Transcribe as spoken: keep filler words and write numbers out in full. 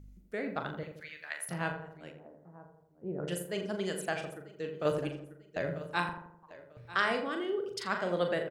very bonding for you guys to have, like, you know, just think something that's special for the both of you. There, both. Uh, I want to talk a little bit